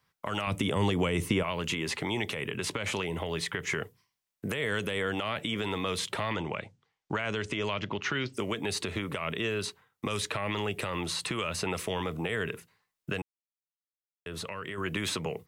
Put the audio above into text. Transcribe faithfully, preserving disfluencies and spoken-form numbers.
are not the only way theology is communicated, especially in Holy Scripture. There, they are not even the most common way. Rather, theological truth, the witness to who God is, most commonly comes to us in the form of narrative. The narratives are irreducible.